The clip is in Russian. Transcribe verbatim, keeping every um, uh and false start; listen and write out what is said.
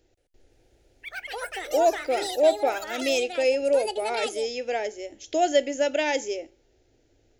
Опа, опа, Америка, Европа, Азия, Евразия. Что за безобразие?